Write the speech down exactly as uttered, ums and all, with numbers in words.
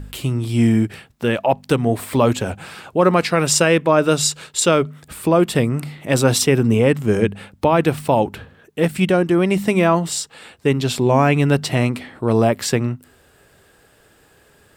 making you the optimal floater. What am I trying to say by this? So floating, as I said in the advert, by default, if you don't do anything else, then just lying in the tank, relaxing,